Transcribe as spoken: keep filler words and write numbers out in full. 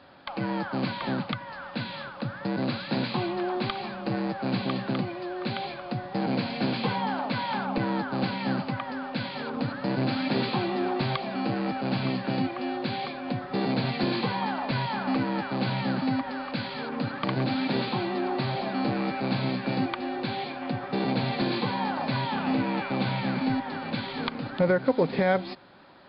Now there are a couple of tabs